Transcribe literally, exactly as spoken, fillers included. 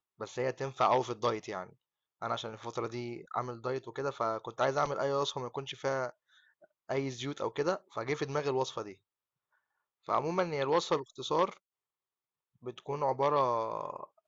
بس هي تنفع أوي في الدايت يعني. أنا عشان الفترة دي عامل دايت وكده، فكنت عايز أعمل أي وصفة ما يكونش فيها أي زيوت أو كده، فجه في دماغي الوصفة دي. فعموما هي الوصفة باختصار بتكون عبارة